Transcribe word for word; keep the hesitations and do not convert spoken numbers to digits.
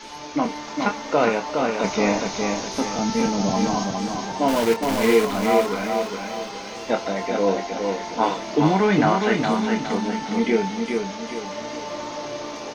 まあ、サッカーやっただけ、サッカーっていうのはまあまあまあまあ別にええかなぐらいやったんやけど、あ、おもろいな、最近見るように見るように見るように。